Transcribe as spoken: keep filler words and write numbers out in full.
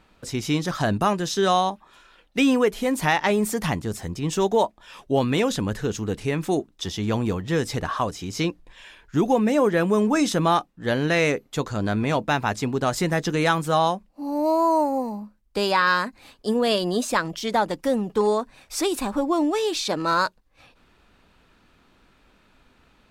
其实是很棒的事哦。另一位天才爱因斯坦就曾经说过，我没有什么特殊的天赋，只是拥有热切的好奇心。如果没有人问为什么，人类就可能没有办法进步到现在这个样子哦。哦，对呀，因为你想知道的更多，所以才会问为什么。